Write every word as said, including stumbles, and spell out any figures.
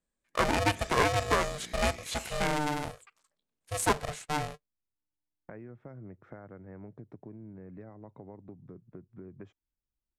ايوه فاهمك فعلا، هي ممكن تكون ليها علاقة برضو ب... ب... ب...